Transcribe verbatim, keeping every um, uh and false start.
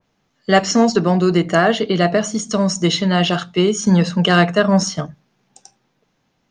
L'absence de bandeaux d'étage et la persistance des chaînages harpés signent son caractère ancien.